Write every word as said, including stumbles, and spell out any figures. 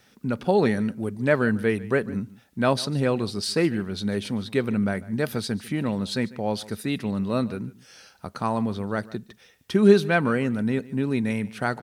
Napoleon would never invade Britain. Nelson, hailed as the savior of his nation, was given a magnificent funeral in Saint Paul's Cathedral in London. A column was erected to his memory in the new, newly named Tra-